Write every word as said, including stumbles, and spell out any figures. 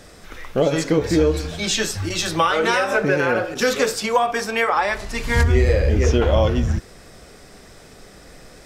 Right, so let's go field. He's just he's just mine oh, now. He hasn't been yeah. out of his just because T-Wop isn't here, I have to take care of him. Yeah, yes, sir. Oh, he's.